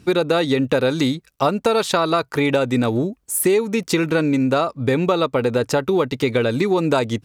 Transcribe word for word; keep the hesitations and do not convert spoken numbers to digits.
ಸಾವಿರದ ಎಂಟರಲ್ಲಿ, ಅಂತರಶಾಲಾ ಕ್ರೀಡಾ ದಿನವು ಸೇವ್ ದಿ ಚಿಲ್ಡ್ರನ್ನಿಂದ ಬೆಂಬಲ ಪಡೆದ ಚಟುವಟಿಕೆಗಳಲ್ಲಿ ಒಂದಾಗಿತ್ತು.